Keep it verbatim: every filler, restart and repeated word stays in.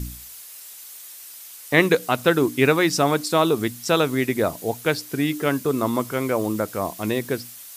and అతడు ఇరవై సంవత్సరాలు విచ్చలవిడిగా ఒక్క స్త్రీకంటూ నమ్మకంగా ఉండక అనేక